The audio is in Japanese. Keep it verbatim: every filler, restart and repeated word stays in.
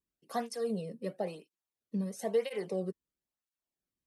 感情移入、やっぱり、あの、喋れる動物